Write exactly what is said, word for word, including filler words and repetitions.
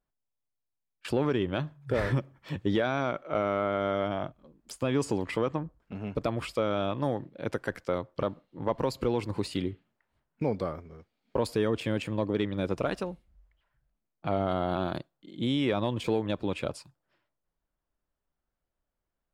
Шло время. Да. Я э, становился лучше в этом, угу. потому что, ну, это как-то вопрос приложенных усилий. Ну да, да. Просто я очень-очень много времени на это тратил, э, и оно начало у меня получаться.